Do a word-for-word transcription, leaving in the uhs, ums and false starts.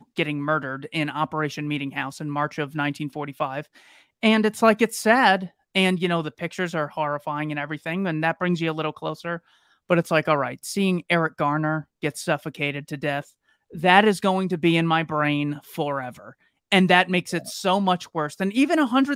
getting murdered in Operation Meeting House in March of nineteen forty-five. And it's like, it's sad. And, you know, the pictures are horrifying and everything. And that brings you a little closer. But it's like, all right, seeing Eric Garner get suffocated to death, that is going to be in my brain forever. And that makes it so much worse than even one hundred